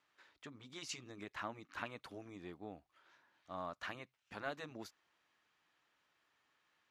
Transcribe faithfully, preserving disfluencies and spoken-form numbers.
좀 이길 수 있는 게 다음이 당에 도움이 되고 어, 당의 변화된 모습